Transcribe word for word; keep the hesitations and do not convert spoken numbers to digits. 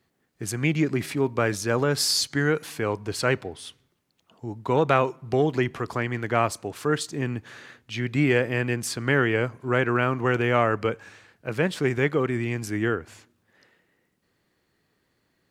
is immediately fueled by zealous, Spirit-filled disciples who go about boldly proclaiming the gospel, first in Judea and in Samaria, right around where they are, but eventually they go to the ends of the earth.